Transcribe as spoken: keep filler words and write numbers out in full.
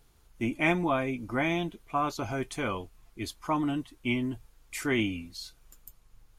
The Amway Grand Plaza Hotel is prominent in trees.